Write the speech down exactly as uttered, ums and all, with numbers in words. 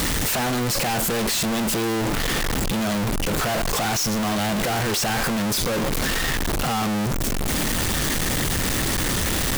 family was Catholic. She went through, you know, the prep classes and all that, got her sacraments, but um,